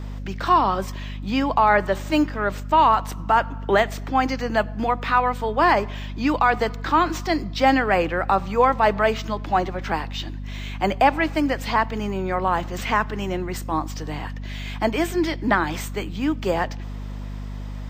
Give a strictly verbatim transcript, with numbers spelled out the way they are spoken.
because you are the thinker of thoughts, but let's point it in a more powerful way. You are the constant generator of your vibrational point of attraction. And everything that's happening in your life is happening in response to that. And isn't it nice that you get